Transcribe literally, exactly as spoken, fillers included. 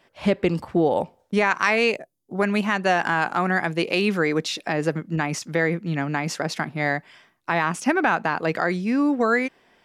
hip and cool. Yeah, I when we had the uh, owner of the Avery, which is a nice, very, you know, nice restaurant here, I asked him about that. Like, are you worried